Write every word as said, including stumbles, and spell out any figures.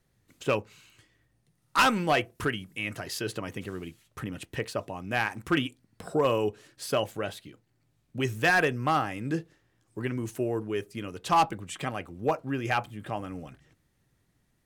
So I'm like pretty anti-system. I think everybody pretty much picks up on that and pretty pro self-rescue. With that in mind, we're going to move forward with, you know, the topic, which is kind of like what really happens when you call nine one one.